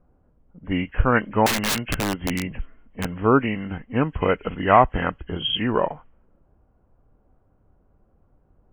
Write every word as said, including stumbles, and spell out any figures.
the current going into the inverting input of the op amp is zero.